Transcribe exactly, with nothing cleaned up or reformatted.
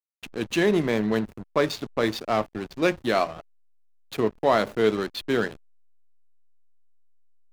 a journeyman went from place to place after his lek Yala to acquire further experience.